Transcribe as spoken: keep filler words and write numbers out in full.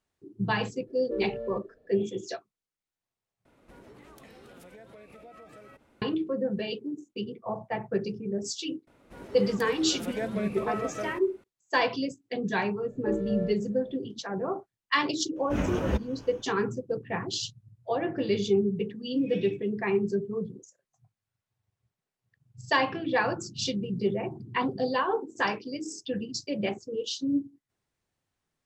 bicycle network consist of? For the vehicle speed of that particular street. The design should be able to understand. Cyclists and drivers must be visible to each other, and it should also reduce the chance of a crash or a collision between the different kinds of road users. Cycle routes should be direct and allow cyclists to reach their destination